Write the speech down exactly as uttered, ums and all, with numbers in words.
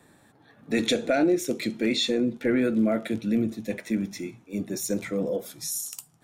The Japanese occupation period marked limited activity in the central office.